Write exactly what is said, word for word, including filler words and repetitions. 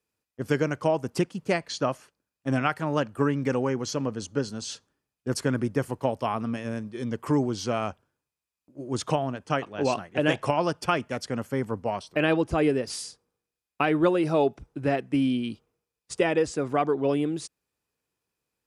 If they're going to call the ticky-tack stuff and they're not going to let Green get away with some of his business, that's going to be difficult on them. And, and the Crew was uh, was calling it tight last well, night. If and they I, call it tight, that's going to favor Boston. And I will tell you this. I really hope that the status of Robert Williams